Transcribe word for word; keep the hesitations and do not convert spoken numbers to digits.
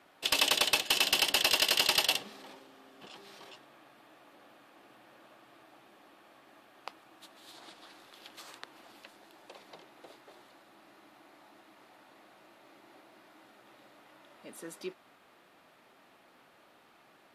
It says deep